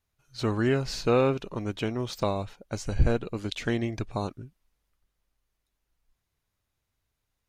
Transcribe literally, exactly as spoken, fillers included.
Zoria served on the General Staff as the head of the Training Department.